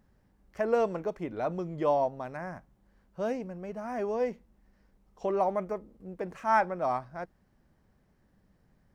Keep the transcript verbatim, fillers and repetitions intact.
แค่เริ่มมันก็ผิดแล้วมึงยอมมานะเฮ้ยมันไม่ได้เว้ยคนเรามันจะเป็นทาสมันเหรอฮะ